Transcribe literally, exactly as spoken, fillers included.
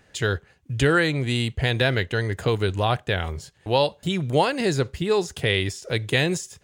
Sure. During the pandemic, during the COVID lockdowns. Well, he won his appeals case against